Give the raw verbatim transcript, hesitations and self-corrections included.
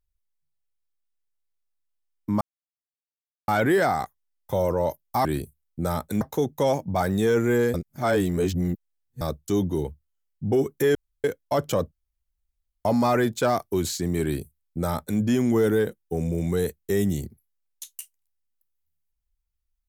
Maria kọrọ asịrị na akụkọ banyere Haïm na Togo bụ ebe ọ chọtara ọmarịcha osimiri na ndị nwere omume enyi.